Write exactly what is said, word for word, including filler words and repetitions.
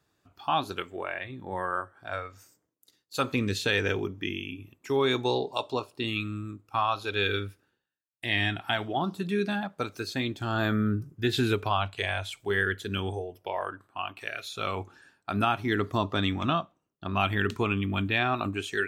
positive way, or have something to say that would be enjoyable, uplifting, positive. And I want to do that, but at the same time, this is a podcast where it's a no-holds-barred podcast. So I'm not here to pump anyone up. I'm not here to put anyone down. I'm just here to